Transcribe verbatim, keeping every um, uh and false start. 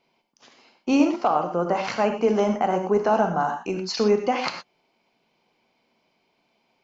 Un ffordd o ddechrau dilyn yr egwyddor yma yw trwy'r dechrau